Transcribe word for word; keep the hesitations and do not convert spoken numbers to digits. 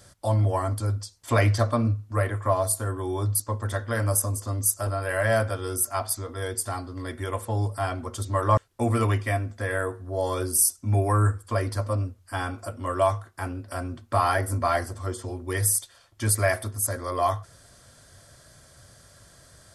unwarranted fly tipping right across their roads, but particularly in this instance in an area that is absolutely outstandingly beautiful, um, which is Murlough. Over the weekend there was more fly tipping um, at Murlough, and, and bags and bags of household waste just left at the side of the loch.